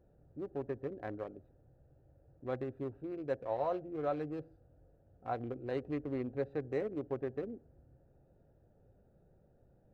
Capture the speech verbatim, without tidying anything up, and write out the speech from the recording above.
you put it in andrology. But if you feel that all the urologists are likely to be interested there, you put it in